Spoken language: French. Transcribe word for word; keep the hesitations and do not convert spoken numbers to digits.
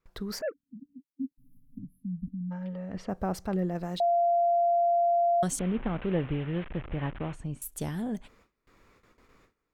Tout ça, le- ça passe par le lavage. Mentionné tantôt le virus respiratoire syncytial.